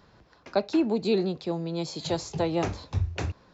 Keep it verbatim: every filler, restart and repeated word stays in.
какие будильники у меня сейчас стоят